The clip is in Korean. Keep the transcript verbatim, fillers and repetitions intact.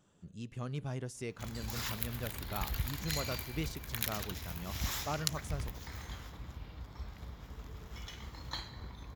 이 변이 바이러스에 감염된 감염자 수가 이 주마다 두 배씩 증가하고 있다며 빠른 확산 속도